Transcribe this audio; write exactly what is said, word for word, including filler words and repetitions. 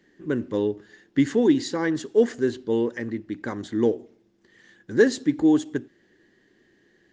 bill before he signs off this bill and it becomes law. This because